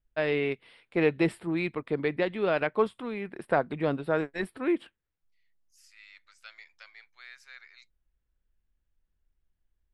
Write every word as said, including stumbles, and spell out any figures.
eh, querer destruir, porque en vez de ayudar a construir, está ayudando a destruir. Sí, pues también, también puede ser el